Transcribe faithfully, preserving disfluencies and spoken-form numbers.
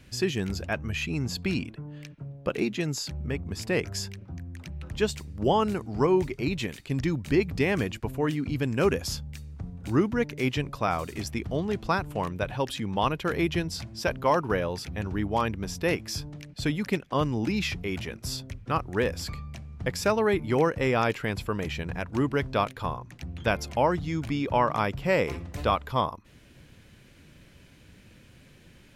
decisions at machine speed, but agents make mistakes. Just one rogue agent can do big damage before you even notice. Rubrik Agent Cloud is the only platform that helps you monitor agents, set guardrails, and rewind mistakes, so you can unleash agents, not risk. Accelerate your A I transformation at rubrik dot com. That's R U B R I K dot com.